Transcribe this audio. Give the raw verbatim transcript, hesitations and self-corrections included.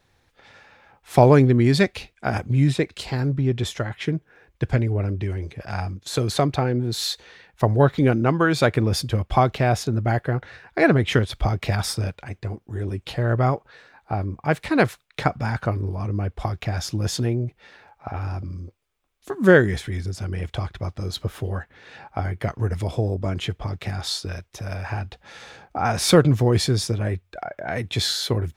Following the music, uh, music can be a distraction depending on what I'm doing. Um, so sometimes if I'm working on numbers, I can listen to a podcast in the background. I got to make sure it's a podcast that I don't really care about. Um, I've kind of cut back on a lot of my podcast listening um, for various reasons. I may have talked about those before. I got rid of a whole bunch of podcasts that uh, had uh, certain voices that I, I just sort of